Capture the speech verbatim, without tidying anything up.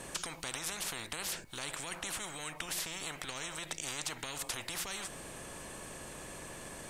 comparison filters, like what if you want to see employee with age above thirty-five?